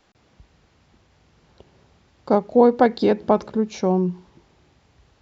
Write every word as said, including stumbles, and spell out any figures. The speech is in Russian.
какой пакет подключен